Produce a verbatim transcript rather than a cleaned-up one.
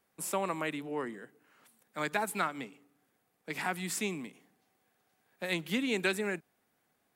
someone a mighty warrior. And like, that's not me. Like, have you seen me? And Gideon doesn't even